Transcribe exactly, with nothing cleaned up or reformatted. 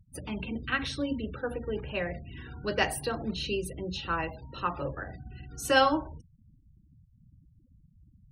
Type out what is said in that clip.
and can actually be perfectly paired with that Stilton cheese and chive popover. So